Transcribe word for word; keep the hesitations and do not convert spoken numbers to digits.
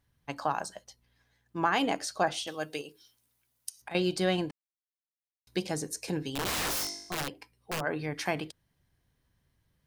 my closet. My next question would be, are you doing that because it's convenient, like, or you're trying to